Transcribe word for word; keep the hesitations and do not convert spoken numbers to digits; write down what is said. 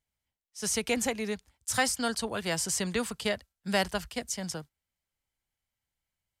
Så siger jeg, gentag lige det. tres nul tooghalvfjerds, så siger han, det er jo forkert. Hvad er det, der er forkert, siger han så?